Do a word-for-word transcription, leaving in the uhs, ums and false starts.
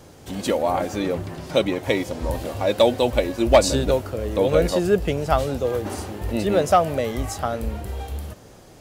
啤酒啊，还是有特别配什么东西，还是都都可以是万能的，吃都可以。我们其实平常日都会吃，嗯、基本上每一餐